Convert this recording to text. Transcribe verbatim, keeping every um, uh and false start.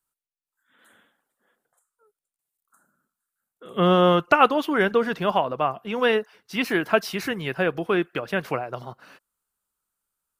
呃，大多数人都是挺好的吧，因为即使他歧视你，他也不会表现出来的嘛。